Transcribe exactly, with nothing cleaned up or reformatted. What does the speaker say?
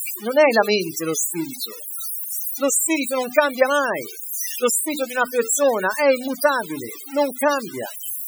non è la mente lo spirito. Lo spirito non cambia mai. Lo spirito di una persona è immutabile, non cambia.